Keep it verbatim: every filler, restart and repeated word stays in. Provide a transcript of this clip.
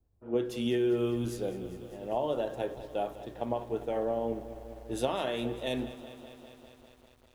what to use and, and all of that type of stuff to come up with our own design. And